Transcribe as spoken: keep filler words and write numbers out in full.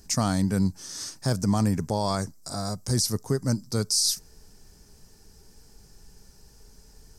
trained and have the money to buy a piece of equipment that's